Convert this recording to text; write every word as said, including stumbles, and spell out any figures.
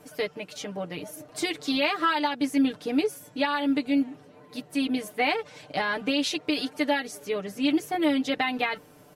etmek için buradayız. Türkiye hala bizim ülkemiz. Yarın bir gün gittiğimizde yani değişik bir iktidar istiyoruz. yirmi sene önce ben geldim.